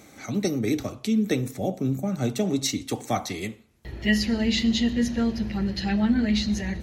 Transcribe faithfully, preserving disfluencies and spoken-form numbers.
肯定美台堅定夥伴關係將會持續發展。This relationship is built upon the Taiwan Relations Act.